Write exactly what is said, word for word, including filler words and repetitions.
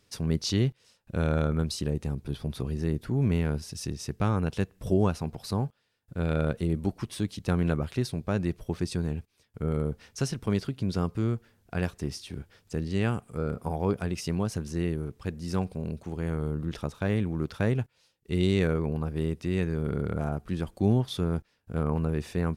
son métier, euh, même s'il a été un peu sponsorisé et tout, mais euh, c'est, c'est, c'est pas un athlète pro à cent pour cent. Euh, et beaucoup de ceux qui terminent la Barclay sont pas des professionnels. Euh, ça, c'est le premier truc qui nous a un peu alerté, si tu veux. C'est-à-dire, euh, en re... Alexis et moi, ça faisait euh, près de dix ans qu'on couvrait euh, l'ultra trail ou le trail, et euh, on avait été euh, à plusieurs courses. Euh, on avait fait un